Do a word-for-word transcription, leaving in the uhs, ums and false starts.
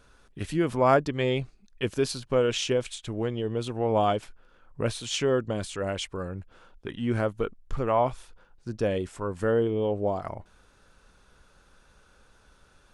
If you have lied to me, if this is but a shift to win your miserable life, rest assured, Master Ashburn, that you have but put off the day for a very little while.